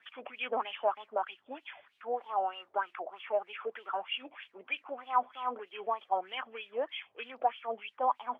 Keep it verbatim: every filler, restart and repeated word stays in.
Écoutez, dans les soirées de Maricouille, pour, euh, ben, pour recevoir des photographies, nous découvrir ensemble des endroits merveilleux et nous passions du temps ensemble.